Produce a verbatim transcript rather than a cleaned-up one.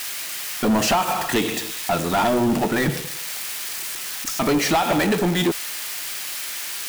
wenn man Schaft kriegt. Also da haben wir ein Problem. Aber ich schlage am Ende vom Video